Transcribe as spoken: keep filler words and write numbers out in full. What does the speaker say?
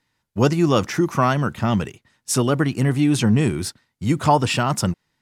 Whether you love true crime or comedy, celebrity interviews or news, you call the shots on